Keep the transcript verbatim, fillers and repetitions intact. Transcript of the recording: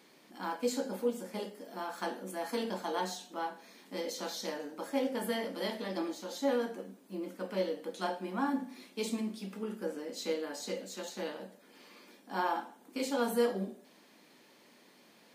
הקשר הכפול זה, חלק, זה החלק החלש בשרשרת. בחלק הזה, בדרך כלל גם השרשרת, היא מתקפלת בתלת מימד, יש מין קיפול כזה של השרשרת. הקשר הזה הוא